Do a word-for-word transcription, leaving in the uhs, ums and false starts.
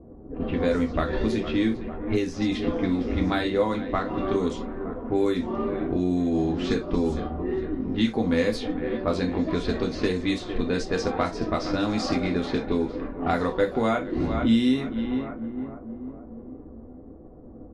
que tiveram impacto positivo. Registro que o que maior impacto trouxe foi o setor de comércio, fazendo com que o setor de serviços pudesse ter essa participação, em seguida o setor agropecuário, e